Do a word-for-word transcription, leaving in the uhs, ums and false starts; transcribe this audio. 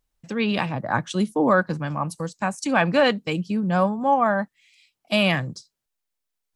three. I had actually four because my mom's horse passed two. I'm good. Thank you. No more. And